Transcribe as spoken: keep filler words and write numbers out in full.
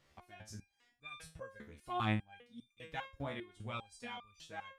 offense, and that's perfectly fine. Like, at that point, it was well established that